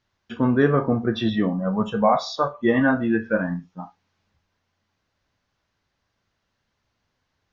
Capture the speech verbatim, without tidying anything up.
Rispondeva con precisione, a voce bassa, piena di deferenza.